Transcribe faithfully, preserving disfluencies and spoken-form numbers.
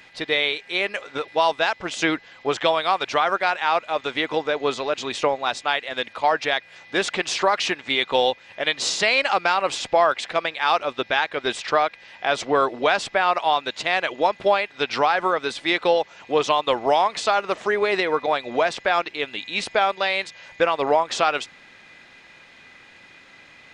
today in the, while that pursuit was going on. The driver got out of the vehicle that was allegedly stolen last night and then carjacked this construction vehicle. An insane amount of sparks coming out of the back of this truck as we're westbound on the ten. At one point, the driver of this vehicle was on the wrong side of the freeway. They were going westbound in the eastbound lanes, been on the wrong side of